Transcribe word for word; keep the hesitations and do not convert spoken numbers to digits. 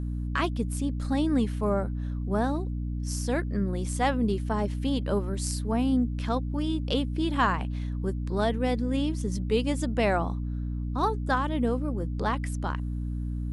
I could see plainly for, well, certainly seventy-five feet over swaying kelpweed eight feet high, with blood-red leaves as big as a barrel, all dotted over with black spots.